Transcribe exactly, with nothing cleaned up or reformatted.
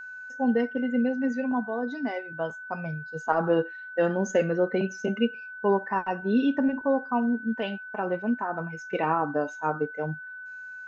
responder aqueles e-mails, mas vira uma bola de neve, basicamente, sabe? Eu, eu não sei, mas eu tento sempre colocar ali e também colocar um, um tempo para levantar, dar uma respirada, sabe? Ter um,